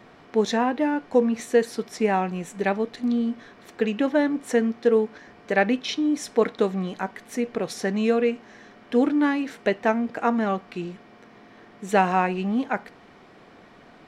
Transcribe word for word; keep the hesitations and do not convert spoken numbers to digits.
pořádá Komise sociálně zdravotní v Klidovém centru tradiční sportovní akci pro seniory turnaj v petanque a melky. Zahájení akce